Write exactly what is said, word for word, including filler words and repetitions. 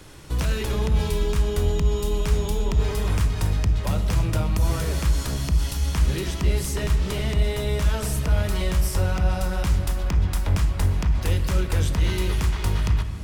Потом домой лишь десять дней останется. Ты только жди.